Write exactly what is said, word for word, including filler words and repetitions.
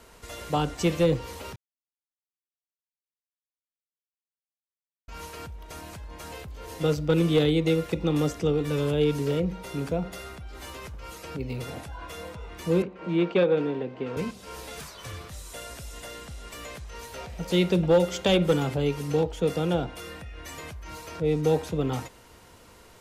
बातचीतें बस बन गया। ये देखो कितना मस्त लग लग रहा है ये डिज़ाइन इनका। ये देखो वो ये क्या करने लग गया भाई। अच्छा ये तो बॉक्स टाइप बना था, एक बॉक्स होता ना, तो ये बॉक्स बना।